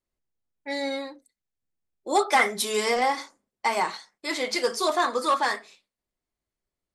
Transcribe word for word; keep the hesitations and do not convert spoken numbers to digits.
嗯，我感觉，哎呀，就是这个做饭不做饭，